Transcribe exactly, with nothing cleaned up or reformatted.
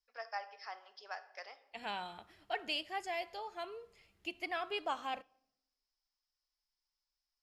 प्रकार के खाने की बात करें। हाँ, और देखा जाए तो हम कितना भी बाहर